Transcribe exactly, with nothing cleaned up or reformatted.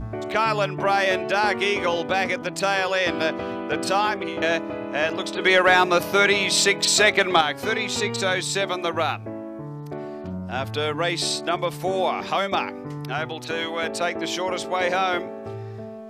Kylan Bray and Dark Eagle back at the tail end. Uh, the time here uh, looks to be around the thirty-six second mark. thirty-six oh seven the run. After race number four, Homer able to uh, take the shortest way home.